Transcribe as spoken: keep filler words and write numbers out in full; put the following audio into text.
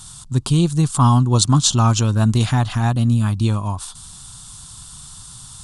The cave they found was much larger than they had had any idea of.